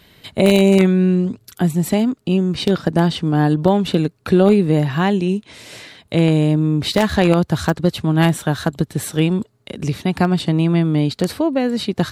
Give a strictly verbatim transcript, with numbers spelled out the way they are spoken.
אז נסיים עם שיר חדש מהאלבום של קלוי והלי, שתי אחיות, אחת בת שמונה עשרה, אחת בת עשרים, לפני כמה שנים הם השתתפו באיזושהי תחרות,